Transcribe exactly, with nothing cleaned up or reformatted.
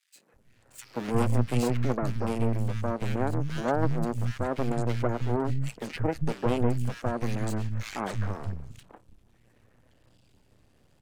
For more information about donating to Father Matters, log on to father matters dot org and click the Donate to Father Matters icon.